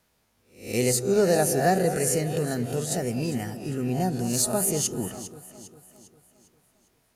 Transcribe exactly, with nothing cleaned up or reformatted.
El escudo de la ciudad representa una antorcha de mina iluminando un espacio oscuro.